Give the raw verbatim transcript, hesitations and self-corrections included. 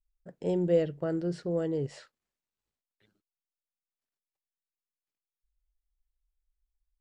en ver cuando suban eso.